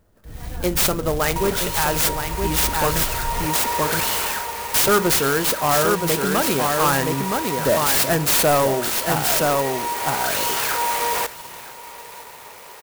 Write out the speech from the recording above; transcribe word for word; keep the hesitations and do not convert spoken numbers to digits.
in some of the language as the language these, organ, these organ servicers are servicers making money are on making money this, on and so and uh, so. Uh,